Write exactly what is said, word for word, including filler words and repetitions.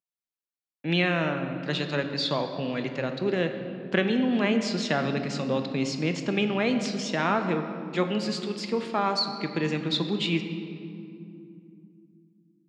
Minha trajetória pessoal com a literatura, pra mim não é indissociável da questão do autoconhecimento e também não é indissociável de alguns estudos que eu faço, porque, por exemplo, eu sou budista.